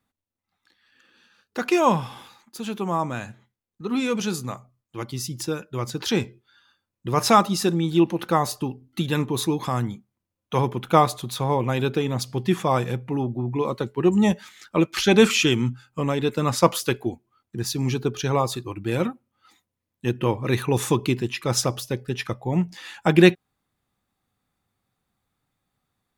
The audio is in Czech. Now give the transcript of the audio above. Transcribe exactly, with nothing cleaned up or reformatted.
Tak jo, cože to máme? druhého března dva tisíce dvacet tři. dvacátý sedmý díl podcastu Týden poslouchání. Toho podcastu, co ho najdete i na Spotify, Apple, Google a tak podobně, ale především ho najdete na Substacku, kde si můžete přihlásit odběr. Je to rychlofky tečka substack tečka com a kde